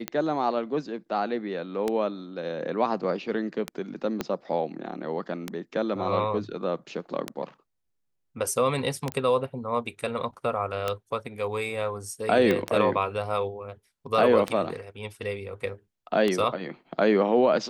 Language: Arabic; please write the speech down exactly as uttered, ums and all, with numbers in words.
بيتكلم على الجزء بتاع ليبيا اللي هو ال ال واحد وعشرين قبط اللي تم سفحهم. يعني هو كان بيتكلم على اه، الجزء ده بشكل أكبر. بس هو من اسمه كده واضح ان هو بيتكلم اكتر على القوات الجوية وازاي أيوه طلعوا أيوه بعدها و- وضربوا أيوه اكيد فعلا. الارهابيين في ليبيا وكده. أيوه صح؟ أيوه أيوه هو أس